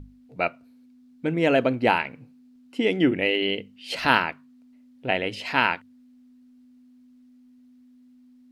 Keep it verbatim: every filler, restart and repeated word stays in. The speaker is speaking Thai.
แบบมันมีอะไรบางอย่างที่ยังอยู่ในฉากหลายๆฉาก